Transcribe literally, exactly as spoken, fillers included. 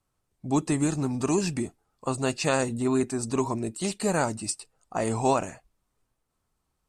Бути вірним дружбі означає ділити з другом не тільки радість, а й горе.